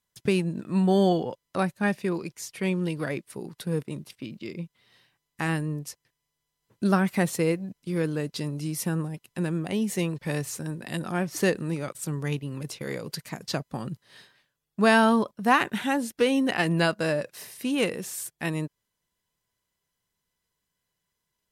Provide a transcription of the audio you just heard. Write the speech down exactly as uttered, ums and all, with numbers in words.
it's been more like I feel extremely grateful to have interviewed you. And like I said, you're a legend. You sound like an amazing person, and I've certainly got some reading material to catch up on. Well, that has been another fierce and